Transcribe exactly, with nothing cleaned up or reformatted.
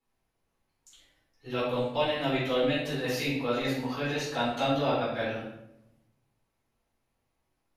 Lo componen habitualmente de cinco a diez mujeres cantando a capella.